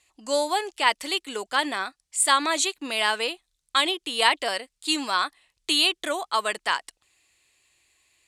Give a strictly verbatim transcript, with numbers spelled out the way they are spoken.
Goan Catholic लोकांना सामाजिक मेळावे आणि टियाटर किंवा टिएट्रो आवडतात.